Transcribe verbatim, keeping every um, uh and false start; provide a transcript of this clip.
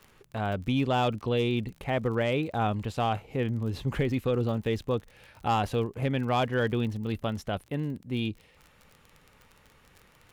uh, Be Loud Glade Cabaret. Um, just saw him with some crazy photos on Facebook. Uh, so him and Roger are doing some really fun stuff in the